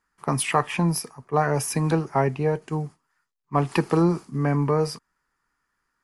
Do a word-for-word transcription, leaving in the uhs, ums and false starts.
constructions apply a single idea to multiple members.